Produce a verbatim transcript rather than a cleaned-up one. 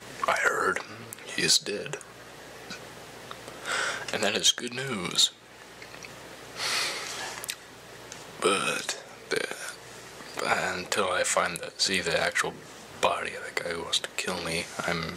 I heard he is dead. And that is good news. But the, until I find the see the actual body of the guy who wants to kill me, I'm